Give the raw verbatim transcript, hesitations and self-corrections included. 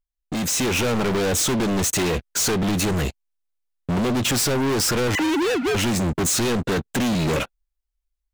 и все жанровые особенности соблюдены. Многочасовое сражение «Жизнь пациента» триллер.